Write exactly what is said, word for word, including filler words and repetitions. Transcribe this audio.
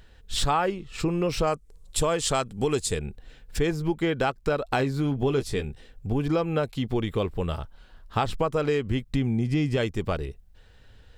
সাই শূন্য সাত ছয় সাত বলেছেন, ফেসবুকে ডাক্তার আইজু বলেছেন, বুঝলাম না কি পরিকল্পনা, হাসপাতালে ভিকটিম নিজেই যাইতে পারে।